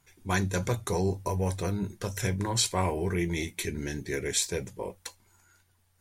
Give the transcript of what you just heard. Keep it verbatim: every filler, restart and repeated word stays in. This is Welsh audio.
Mae'n debygol o fod yn bythefnos fawr i ni cyn mynd i'r Eisteddfod.